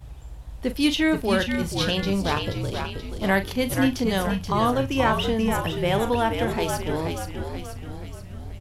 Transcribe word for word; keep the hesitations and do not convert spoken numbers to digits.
The future of work is changing rapidly, and our kids need to know all of the options available after high school